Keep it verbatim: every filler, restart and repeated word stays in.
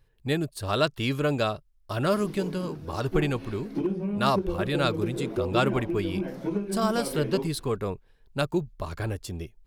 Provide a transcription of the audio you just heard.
నేను చాలా తీవ్రంగా అనారోగ్యంతో బాధపడినప్పుడు నా భార్య నా గురించి కంగారు పడిపోయి, చాలా శ్రద్ధ తీసుకోవటం నాకు బాగా నచ్చింది.